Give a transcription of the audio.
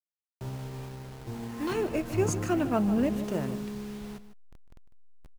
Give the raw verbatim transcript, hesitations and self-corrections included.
No, it feels kind of unlived in.